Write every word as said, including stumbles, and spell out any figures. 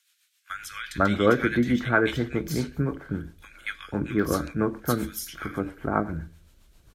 Man sollte digitale Technik nicht nutzen, um ihre Nutzer zu versklaven.